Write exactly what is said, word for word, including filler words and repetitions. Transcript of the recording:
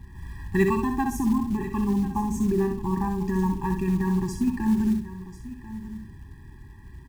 Helikopter tersebut berpenumpang sembilan orang dalam agenda meresmikan